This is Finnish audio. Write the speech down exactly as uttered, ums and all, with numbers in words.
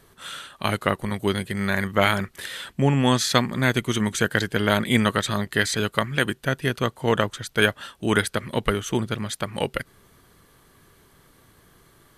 aikaa, kun on kuitenkin näin vähän. Muun muassa näitä kysymyksiä käsitellään Innokas-hankkeessa, joka levittää tietoa koodauksesta ja uudesta opetussuunnitelmasta opettajille.